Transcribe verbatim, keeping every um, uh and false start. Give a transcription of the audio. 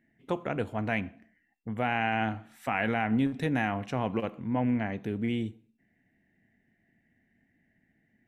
cốc đã được hoàn thành và phải làm như thế nào cho hợp luật, mong Ngài từ bi.